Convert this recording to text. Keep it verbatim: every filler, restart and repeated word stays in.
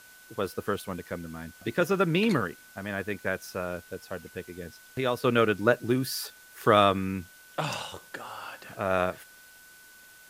was the first one to come to mind because of the memery. I mean, I think that's uh, that's hard to pick against. He also noted Let Loose from... Oh, God. Uh,